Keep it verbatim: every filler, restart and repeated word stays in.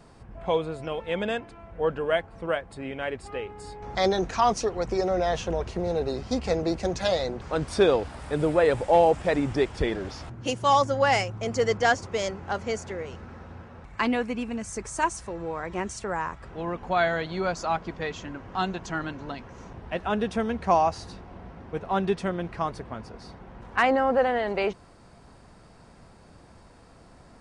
poses no imminent or direct threat to the United States. And in concert with the international community, he can be contained. Until, in the way of all petty dictators, he falls away into the dustbin of history. I know that even a successful war against Iraq will require a U S occupation of undetermined length. At undetermined cost, with undetermined consequences. I know that an invasion